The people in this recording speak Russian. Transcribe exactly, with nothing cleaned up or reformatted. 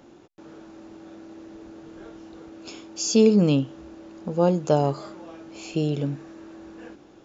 сильный во льдах фильм